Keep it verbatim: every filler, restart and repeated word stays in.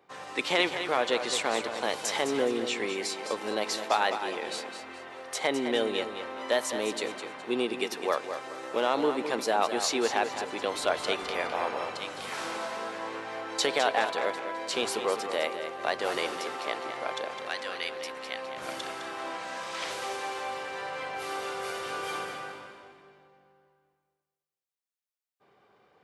The Canopy Project is trying to plant ten million trees over the next five years. ten million. That's major. We need to get to work. When our movie comes out, you'll see what happens if we don't start taking care of our world. Check out After Earth, Change the World Today by donating to the Canopy Project. By donating to the Canopy Project.